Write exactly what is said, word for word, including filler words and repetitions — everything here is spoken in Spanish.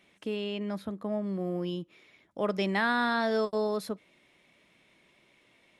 que no son como muy ordenados o